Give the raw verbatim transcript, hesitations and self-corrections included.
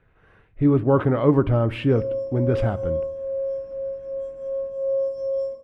He was working an overtime shift when this happened.